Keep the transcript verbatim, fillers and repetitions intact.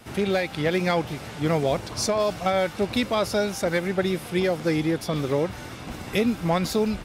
Feel like yelling out, you know what. So uh, to keep ourselves and everybody free of the idiots on the road, in monsoon,